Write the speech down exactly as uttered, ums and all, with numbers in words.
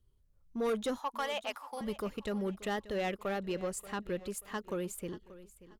মৌৰ্যসকলে এক সুবিকশিত মুদ্ৰা তৈয়াৰ কৰা ব্যৱস্থা প্ৰতিষ্ঠা কৰিছিল।